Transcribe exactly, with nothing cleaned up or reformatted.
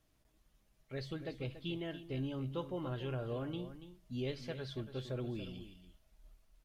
Resulta que Skinner tenía un topo mayor a Donnie y ese resultó ser Willy.